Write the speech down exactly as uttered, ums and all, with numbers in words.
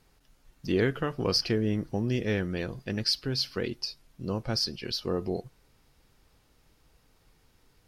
The aircraft was carrying only airmail and express freight; no passengers were aboard.